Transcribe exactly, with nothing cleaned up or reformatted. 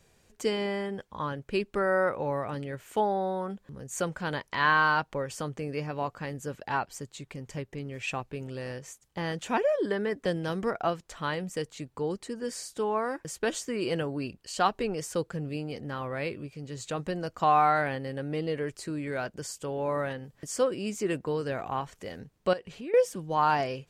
on paper or on your phone, on some kind of app or something. They have all kinds of apps that you can type in your shopping list. And try to limit the number of times that you go to the store, especially in a week. Shopping is so convenient now, right? We can just jump in the car and in a minute or two you're at the store, and it's so easy to go there often. But here's why